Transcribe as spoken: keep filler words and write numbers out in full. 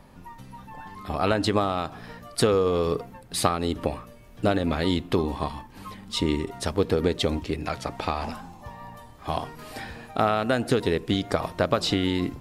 好啊，咱即马做三年半，咱的满意度吼、哦、是差不多要将近六十趴啦。好、哦、啊，咱做一个比较，台北市